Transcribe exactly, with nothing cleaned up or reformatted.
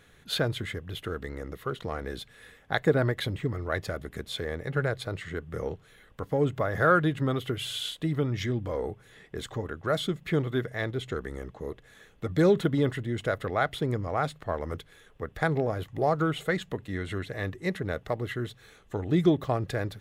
censorship disturbing. And the first line is, academics and human rights advocates say an internet censorship bill proposed by Heritage Minister Stephen Guilbeault is, quote, aggressive, punitive, and disturbing, end quote. The bill to be introduced after lapsing in the last parliament would penalize bloggers, Facebook users, and internet publishers for legal content